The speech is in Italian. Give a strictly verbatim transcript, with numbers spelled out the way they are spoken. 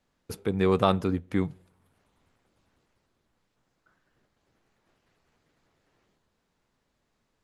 spendevo tanto di più.